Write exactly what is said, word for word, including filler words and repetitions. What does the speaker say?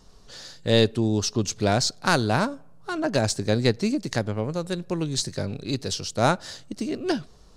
ε, του Scrooge Plus, αλλά αναγκάστηκαν. Γιατί, γιατί κάποια πράγματα δεν υπολογίστηκαν είτε σωστά, είτε ναι.